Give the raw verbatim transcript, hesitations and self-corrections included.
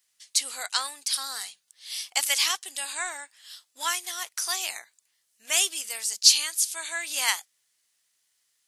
to her own time. If it happened to her, why not Claire? Maybe there's a chance for her yet.